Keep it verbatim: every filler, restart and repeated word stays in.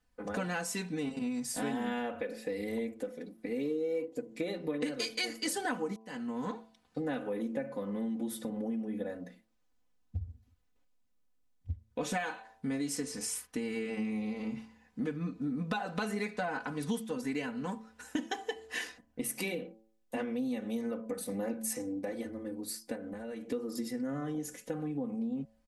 Con Acid me suena. Ah, perfecto, perfecto. Qué buena E- e- Es, respuesta. es una güerita, ¿no? Una güerita con un busto muy, muy grande. O sea, me dices, este... me- m- Vas, vas directo a, a mis gustos, dirían, ¿no? Es que a mí, a mí en lo personal, Zendaya no me gusta nada y todos dicen, ay, es que está muy bonita.